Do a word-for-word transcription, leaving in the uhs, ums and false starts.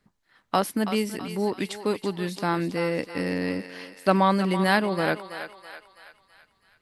Aslında biz bu üç boyutlu düzlemde e, zamanı lineer olarak